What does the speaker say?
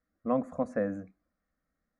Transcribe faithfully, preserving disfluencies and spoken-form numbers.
Langue française.